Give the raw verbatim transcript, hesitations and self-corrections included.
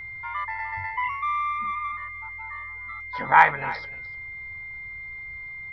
Survivalists.